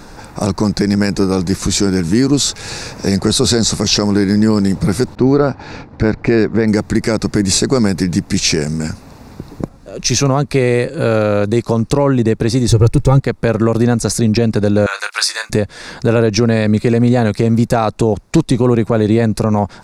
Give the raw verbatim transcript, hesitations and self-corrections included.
al contenimento della diffusione del virus, e in questo senso facciamo le riunioni in prefettura perché venga applicato pedissequamente il D P C M. Ci sono anche eh, dei controlli dei presidi, soprattutto anche per l'ordinanza stringente del, del Presidente della Regione Michele Emiliano, che ha invitato tutti coloro i quali rientrano